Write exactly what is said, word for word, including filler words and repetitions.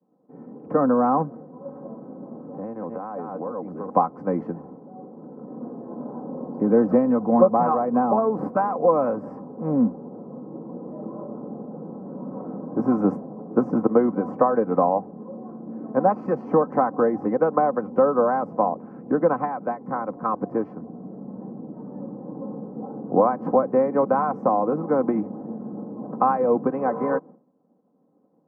Turn around. Daniel Dye is working for Fox Nation. See, there's Daniel going Look by how right now. Close that was. Mm. This is the this is the move that started it all, and that's just short track racing. It doesn't matter if it's dirt or asphalt. You're going to have that kind of competition. Watch what Daniel Dye saw. This is going to be eye-opening, I guarantee.